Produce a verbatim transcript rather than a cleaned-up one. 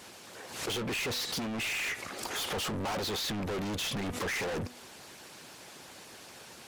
żeby się z kimś w sposób bardzo symboliczny i pośredni